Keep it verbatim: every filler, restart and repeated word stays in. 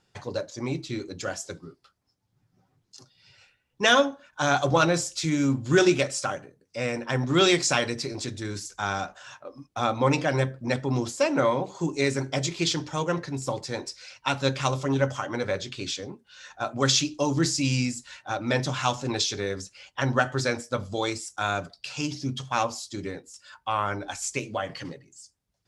up to me to address the group. Now, uh, I want us to really get started. And I'm really excited to introduce uh, uh, Monica Nepomuceno, who is an education program consultant at the California Department of Education, uh, where she oversees uh, mental health initiatives and represents the voice of K through twelve students on uh, statewide committees.